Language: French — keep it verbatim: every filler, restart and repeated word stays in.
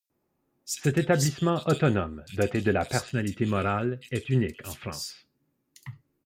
Cet établissement autonome doté de la personnalité morale est unique en France.